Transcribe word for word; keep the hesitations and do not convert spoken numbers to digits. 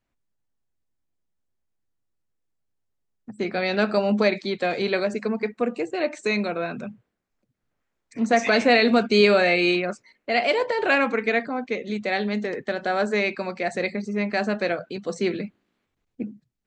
Así comiendo como un puerquito y luego así como que, ¿por qué será que estoy engordando? O sea, ¿cuál será el motivo de ellos? Era, era tan raro porque era como que literalmente tratabas de como que hacer ejercicio en casa, pero imposible.